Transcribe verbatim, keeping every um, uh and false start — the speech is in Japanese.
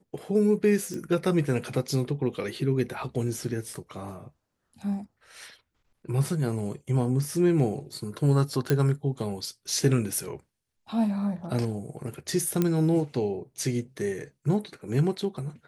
ホームベース型みたいな形のところから広げて箱にするやつとか、はい。まさにあの、今娘もその友達と手紙交換をし、してるんですよ。はいはいはい。あの、なんか小さめのノートをちぎって、ノートとかメモ帳かな